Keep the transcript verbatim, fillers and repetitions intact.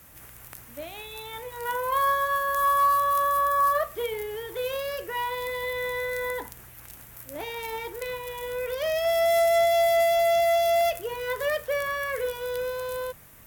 Then Lord to the ground, let Mary gather to